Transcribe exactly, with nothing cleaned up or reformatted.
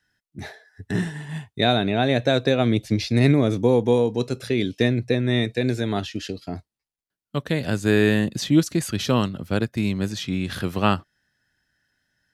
יאללה, נראה לי אתה יותר אמיץ משנינו, אז בוא, בוא, בוא תתחיל, תן, תן, תן איזה משהו שלך. אוקיי, אז איזשהו use case ראשון, עבדתי עם איזושהי חברה,